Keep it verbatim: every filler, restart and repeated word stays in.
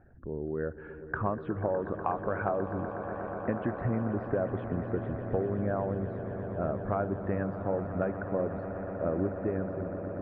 where concert halls, opera houses, entertainment establishments such as bowling alleys, uh, private dance halls, nightclubs uh, with dancing.